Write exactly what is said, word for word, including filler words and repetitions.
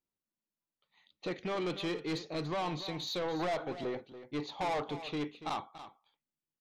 Technology is advancing so rapidly, it's hard to keep up.